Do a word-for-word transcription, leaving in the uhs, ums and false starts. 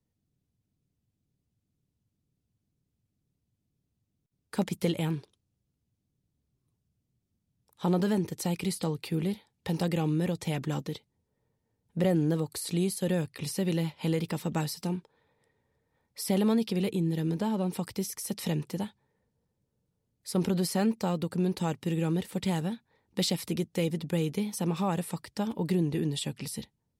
Kapittel én. Han hadde ventet seg krystallkuler, pentagrammer og teblader. Brennende vokslys og røkelse ville heller ikke ha forbauset ham. Selv om han ikke ville innrømme det, hadde han faktisk sett frem til det. Som produsent av dokumentarprogrammer for T V beskjeftiget David Brady seg med harde fakta og grundige undersøkelser.